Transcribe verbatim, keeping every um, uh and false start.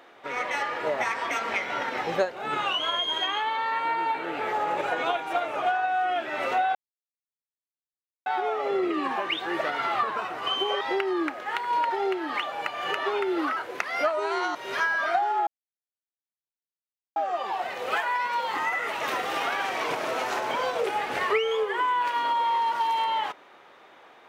Yeah. Is that...